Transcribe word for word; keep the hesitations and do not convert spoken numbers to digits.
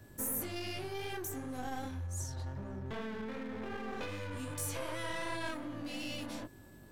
Seems lost. You tell me